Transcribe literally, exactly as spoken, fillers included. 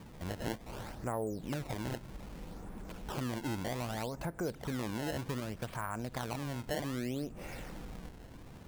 เราไม่สามารถทำอย่างอื่นได้แล้วถ้าเกิดคุณหนุ่มไม่ได้เป็นเอกสารในการร้องเงินก้อนนี้